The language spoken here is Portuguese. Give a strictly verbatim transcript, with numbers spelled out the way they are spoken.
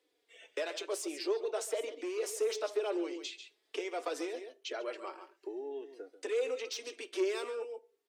Era tipo assim, jogo da Série B, sexta-feira à noite. Quem vai fazer? Thiago Asmar. Puta. Treino de time pequeno,